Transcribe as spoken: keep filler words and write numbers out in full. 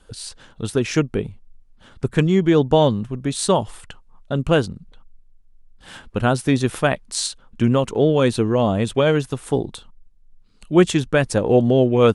as they should be. The connubial bond would be soft and pleasant. But as these effects do not always arise, where is the fault? Which is better or more worthy